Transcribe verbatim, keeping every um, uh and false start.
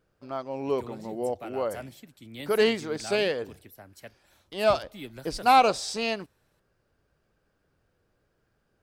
I'm not going to look, I'm going to walk away. Could have easily said, you know, it's not a sin